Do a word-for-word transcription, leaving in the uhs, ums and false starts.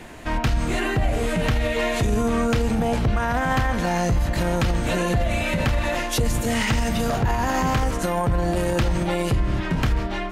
You would make my life complete, just to have your eyes on a little me.